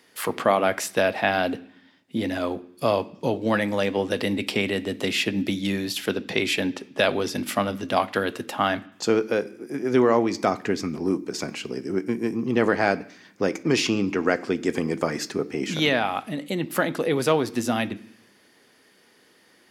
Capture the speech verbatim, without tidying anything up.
for products that had, you know, a, a warning label that indicated that they shouldn't be used for the patient that was in front of the doctor at the time. So uh, there were always doctors in the loop, essentially. You never had, like, machine directly giving advice to a patient. Yeah, and, and frankly, it was always designed to